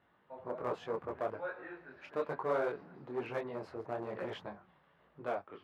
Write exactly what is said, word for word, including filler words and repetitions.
Вопрос Шрила Прабхупады. Что такое движение сознания Кришны? Да.